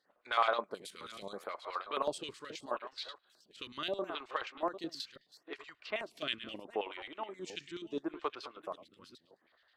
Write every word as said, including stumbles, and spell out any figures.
No, I don't think so. It's only South Florida. But also fresh markets. So Milam and fresh markets, if you can't find monopoly, you know what you should do? They didn't put this in the talking points.